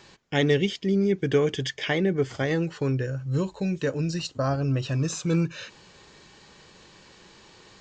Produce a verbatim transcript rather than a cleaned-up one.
Eine Richtlinie bedeutet keine Befreiung von der Wirkung der unsichtbaren Mechanismen